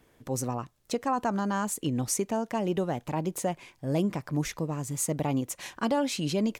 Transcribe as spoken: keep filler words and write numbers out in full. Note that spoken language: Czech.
pozvala. Čekala tam na nás i nositelka lidové tradice Lenka Kmošková ze Sebranic a další ženy,